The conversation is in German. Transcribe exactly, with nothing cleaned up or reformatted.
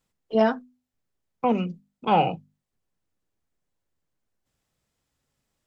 Ja. Oh, oh.